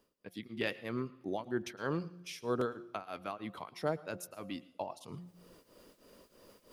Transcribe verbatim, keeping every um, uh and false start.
If you can get him longer term, shorter uh, value contract, that's that would be awesome.